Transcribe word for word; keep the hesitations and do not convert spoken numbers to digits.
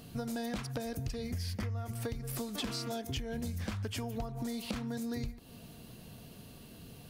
The man's bad taste, still I'm faithful just like Journey, that you'll want me humanly.